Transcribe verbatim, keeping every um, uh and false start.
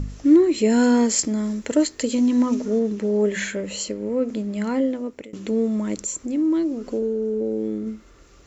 Ну ясно, просто я не могу больше всего гениального придумать, не могу.